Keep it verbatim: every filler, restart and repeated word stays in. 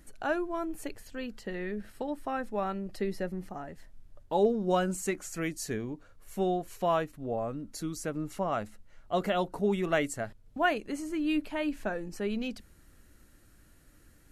It's oh one six three two, four five one, two seven five. oh one six three two, four five one, two seven five. Okay, I'll call you later. Wait, this is a U K phone, so you need to...